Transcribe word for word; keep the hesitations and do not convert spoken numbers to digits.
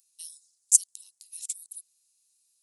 said Buck after a quick